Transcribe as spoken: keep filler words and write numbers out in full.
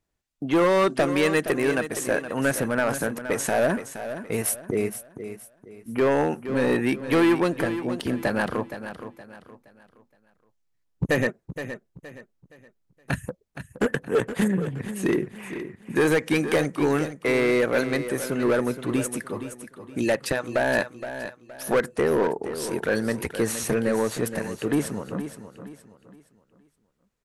Yo también he tenido una pesa- una semana bastante pesada. Este, yo me dedico, yo vivo en Cancún, Quintana Roo. Sí, entonces aquí en Cancún eh, realmente es un lugar muy turístico y la chamba fuerte o, o si realmente quieres hacer el negocio está en el turismo, ¿no?